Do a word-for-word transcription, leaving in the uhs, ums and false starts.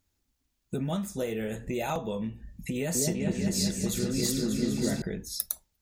The month later, the album "Theacides" was released through Muse Records.